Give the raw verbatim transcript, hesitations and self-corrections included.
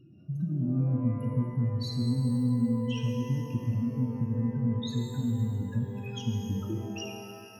Són sobretot que permeten cobrir-ho amb cerca de realitat dels nouvinguts.